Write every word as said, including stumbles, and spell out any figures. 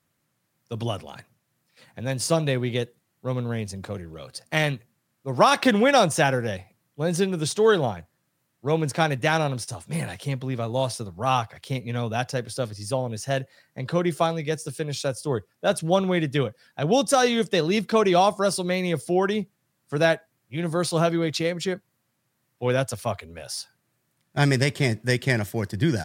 the bloodline. And then Sunday we get Roman Reigns and Cody Rhodes. And The Rock can win on Saturday. Lends into the storyline. Roman's kind of down on himself. Man, I can't believe I lost to The Rock. I can't, you know, that type of stuff. He's all in his head. And Cody finally gets to finish that story. That's one way to do it. I will tell you, if they leave Cody off WrestleMania forty for that Universal Heavyweight Championship, boy, that's a fucking miss. I mean, they can't they can't afford to do that.